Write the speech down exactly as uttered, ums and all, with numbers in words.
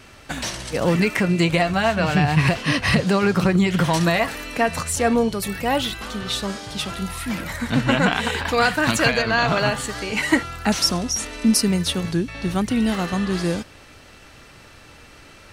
Et on est comme des gamins dans, la, dans le grenier de grand-mère. Quatre siamongs dans une cage qui chantent, qui chantent une fugue. Bon, à partir Incroyable. de là, voilà, c'était... Absence, une semaine sur deux, de vingt et une heures à vingt-deux heures.